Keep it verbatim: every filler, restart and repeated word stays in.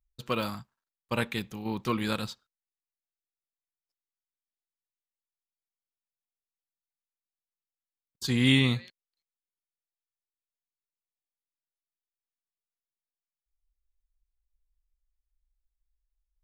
para, para que tú te olvidaras. Sí,